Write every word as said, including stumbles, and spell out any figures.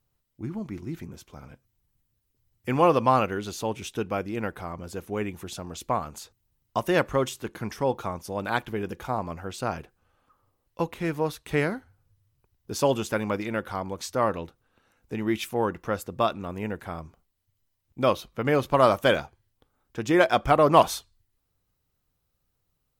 We won't be leaving this planet. In one of the monitors, a soldier stood by the intercom as if waiting for some response. Althea approached the control console and activated the comm on her side. O que vos quer? The soldier standing by the intercom looked startled. Then he reached forward to press the button on the intercom. Nos vemos para la Thera. Tajira el perro nos.